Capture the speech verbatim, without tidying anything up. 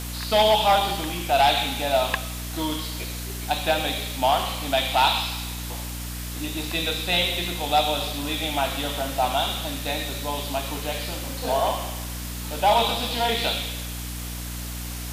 so hard to believe that I can get a good academic mark in my class. It is in the same difficult level as leaving my dear friend Daman and dance as well as Michael Jackson from tomorrow. But that was the situation.